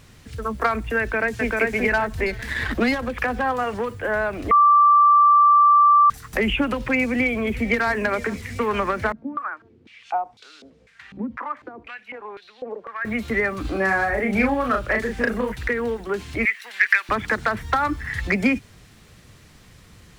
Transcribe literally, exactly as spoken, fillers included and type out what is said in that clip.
прав человека Российской Федерации. Но я бы сказала, вот э, еще до появления федерального конституционного закона э, вот просто аплодирую двум руководителям э, регионов, это Свердловская область и Республика Башкортостан, где